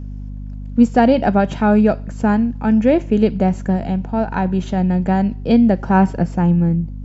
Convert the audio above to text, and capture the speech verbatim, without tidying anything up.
We studied about Chao Yoke San, Andre Filipe Desker and Paul Abisheganaden in the class assignment